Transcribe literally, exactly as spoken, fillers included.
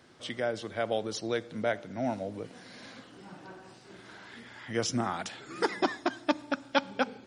You guys would have all this licked and back to normal, but I guess not.